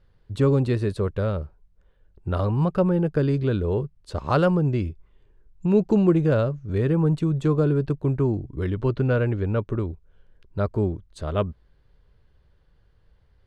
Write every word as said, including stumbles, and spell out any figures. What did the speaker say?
ఉద్యోగం చేసే చోట నమ్మకమైన కలీగ్లలో చాలా మంది మూకుమ్మడిగా వేరే మంచి ఉద్యోగాలు వెతుక్కుంటూ వెళ్లిపోతున్నారని విన్నప్పుడు నాకు చాలా